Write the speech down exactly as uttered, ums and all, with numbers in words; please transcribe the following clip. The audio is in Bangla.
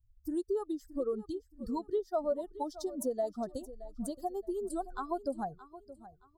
তৃতীয় বিস্ফোরণটি ধুবড়ী শহরের পশ্চিম জেলায় ঘটে, যেখানে তিনজন আহত হয়।